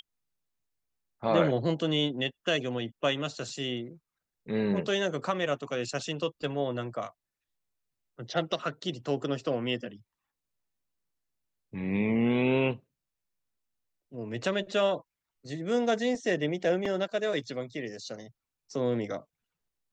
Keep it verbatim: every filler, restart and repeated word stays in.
ではい。も本当に熱帯魚もいっぱいいましたし、うん。本当になんかカメラとかで写真撮ってもなんか、ちゃんとはっきり遠くの人も見えたり、うーん。もうめちゃめちゃ自分が人生で見た海の中では一番綺麗でしたね。その海が。